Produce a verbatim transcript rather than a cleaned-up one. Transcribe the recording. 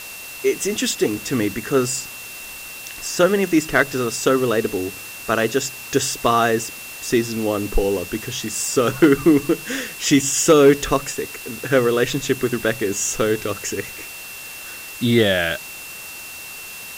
it's interesting to me because so many of these characters are so relatable, but I just despise season one Paula because she's so she's so toxic. Her relationship with Rebecca is so toxic. Yeah.